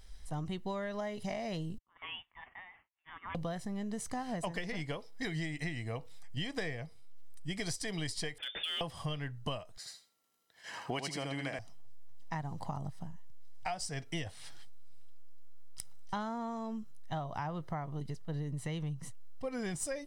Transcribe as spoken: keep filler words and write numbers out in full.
Some people are like, hey, a blessing in disguise. Okay, here you go. Here, here, here you go. You there. You get a stimulus check for twelve hundred bucks. What, what you gonna, gonna do now? I don't qualify. I said if. Um. Oh, I would probably just put it in savings. Put it in savings?